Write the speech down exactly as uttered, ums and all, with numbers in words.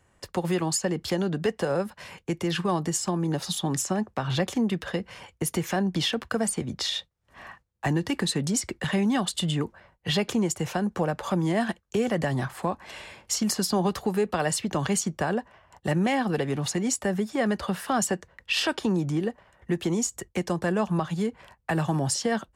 pour violoncelle et piano de Beethoven était joué en décembre mille neuf cent soixante-cinq par Jacqueline Dupré et Stefan Bishop-Kovacevic. À noter que ce disque réunit en studio Jacqueline et Stéphane pour la première et la dernière fois. S'ils se sont retrouvés par la suite en récital, la mère de la violoncelliste a veillé à mettre fin à cette shocking idylle, le pianiste étant alors marié à la romancière